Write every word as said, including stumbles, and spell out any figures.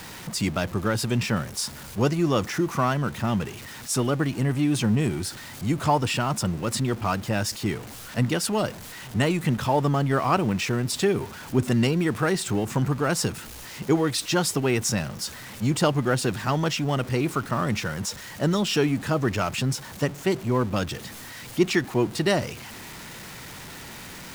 To you by Progressive Insurance. Whether you love true crime or comedy, celebrity interviews or news, you call the shots on what's in your podcast queue. And guess what? Now you can call them on your auto insurance too, with the Name Your Price tool from Progressive. It works just the way it sounds. You tell Progressive how much you want to pay for car insurance, and they'll show you coverage options that fit your budget. Get your quote today